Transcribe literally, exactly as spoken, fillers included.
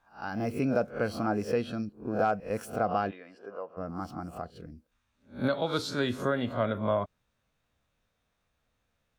And I think that personalization would add extra value instead of uh, mass manufacturing. Now, obviously, for any kind of market,